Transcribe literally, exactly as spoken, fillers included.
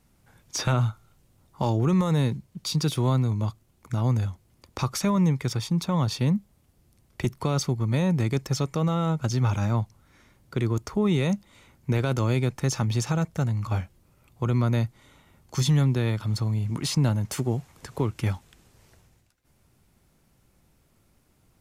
자, 어, 오랜만에 진짜 좋아하는 음악 나오네요. 박세원님께서 신청하신 빛과 소금의 내 곁에서 떠나가지 말아요. 그리고 토이의 내가 너의 곁에 잠시 살았다는 걸. 오랜만에 구십 년대 감성이 물씬 나는 두 곡 듣고 올게요.